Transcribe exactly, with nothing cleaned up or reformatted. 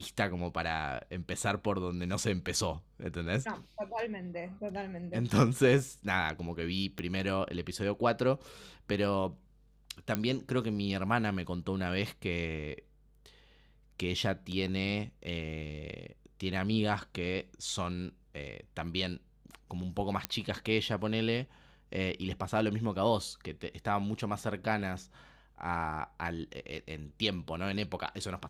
pista como para empezar por donde no se empezó, ¿entendés? No, totalmente, totalmente. Entonces, nada, como que vi primero el episodio cuatro, pero también creo que mi hermana me contó una vez que, que ella tiene, eh, tiene amigas que son eh, también como un poco más chicas que ella, ponele, eh, y les pasaba lo mismo que a vos, que te, estaban mucho más cercanas a, a, en tiempo, ¿no? En época, eso nos